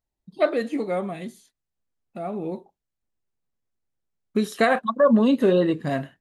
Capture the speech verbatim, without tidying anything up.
Saber de jogar mais. Tá louco. Esse cara cobra muito ele, cara.